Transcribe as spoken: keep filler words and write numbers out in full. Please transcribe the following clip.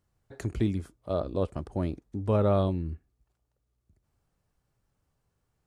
completely uh, lost my point, but um,